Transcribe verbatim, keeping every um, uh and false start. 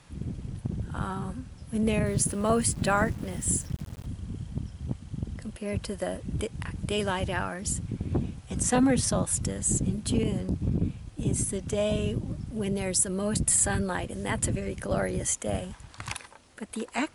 um, when there's the most darkness compared to the daylight hours. And summer solstice in June is the day when there's the most sunlight, and that's a very glorious day. But the